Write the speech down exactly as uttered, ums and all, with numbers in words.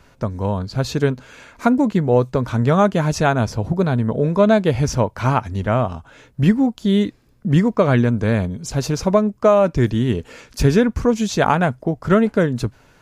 건 사실은 한국이 뭐 어떤 강경하게 하지 않아서 혹은 아니면 온건하게 해서가 아니라 미국이 미국과 관련된 사실 서방 국가들이 제재를 풀어주지 않았고 그러니까 이제